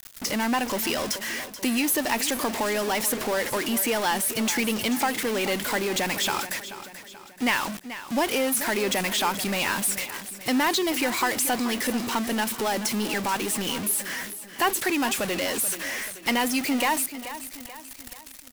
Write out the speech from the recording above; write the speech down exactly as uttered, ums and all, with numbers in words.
in our medical field. The use of extracorporeal life support, or E C L S, in treating infarct-related cardiogenic shock. Now, what is cardiogenic shock, you may ask? Imagine if your heart suddenly couldn't pump enough blood to meet your body's needs. That's pretty much what it is. And as you can guess,